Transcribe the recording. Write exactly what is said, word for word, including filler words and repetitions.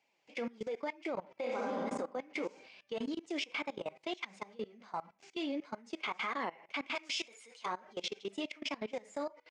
中一位观众被网友们所关注，原因就是他的脸非常像岳云鹏。岳云鹏去卡塔尔看开幕式的词条也是直接冲上了热搜。